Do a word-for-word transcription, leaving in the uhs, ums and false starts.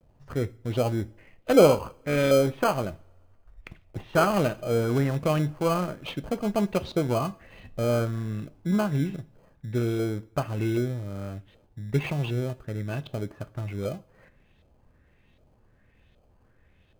prêt aujourd'hui. Alors, euh, Charles, Charles, euh, oui, encore une fois, je suis très content de te recevoir. Euh, il m'arrive de parler, euh, d'échanger après les matchs avec certains joueurs.